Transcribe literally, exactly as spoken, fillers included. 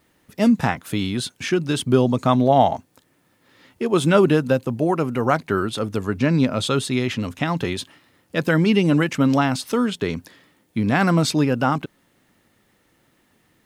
impact fees should this bill become law. It was noted that the Board of Directors of the Virginia Association of Counties, at their meeting in Richmond last Thursday, unanimously adopted